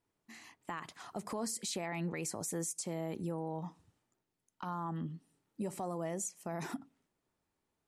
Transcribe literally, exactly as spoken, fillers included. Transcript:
that. Of course, sharing resources to your um, your followers for